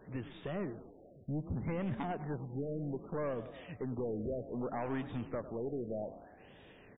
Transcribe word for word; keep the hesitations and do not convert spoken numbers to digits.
this says. You cannot just join the club and go, yes, and I'll read some stuff later that